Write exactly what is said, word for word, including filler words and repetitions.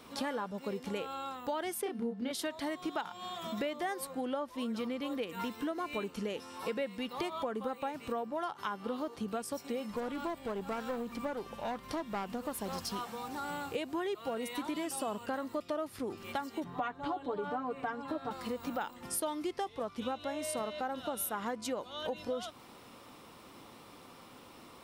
शिक्षा लाभ करथिले। परे से भुवनेश्वर ठारे थिबा वेदांत स्कूल ऑफ इंजीनियरिंग रे डिप्लोमा पढ़िथिले। एबे बीटेक पढ़िबा पय प्रबल आग्रह थिबा सत्वे गरीब परिवार रो होइतिबारु अर्थ बाधक साजिछि। एभली परिस्थिति रे सरकार को तरफरु तांको पाठ पढ़िबा ओ तांको पाखरे थिबा संगीत प्रतिभा पय सरकार को सहाय्य ओ